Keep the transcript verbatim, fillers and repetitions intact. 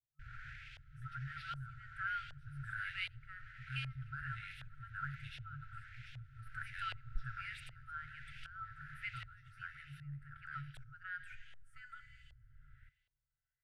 Esta é uma área total de vinte e dois mil e noventa quilómetros quadrados, sendo